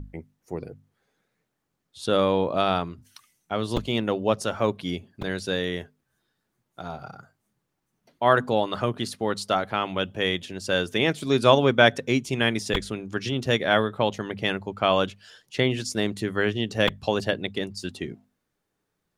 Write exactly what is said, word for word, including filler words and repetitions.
for them. So um, I was looking into what's a Hokie, and there's a uh, article on the Hokie Sports dot com webpage, and it says the answer leads all the way back to eighteen ninety-six when Virginia Tech Agriculture and Mechanical College changed its name to Virginia Tech Polytechnic Institute.